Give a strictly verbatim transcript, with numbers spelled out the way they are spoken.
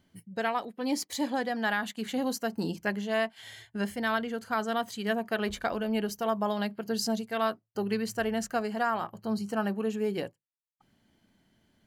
brala úplně s přehledem narážky všech ostatních, takže ve finále, když odcházela třída, ta Karlička ode mě dostala balonek, protože jsem říkala, to kdybys tady dneska vyhrála, o tom zítra nebudeš vědět.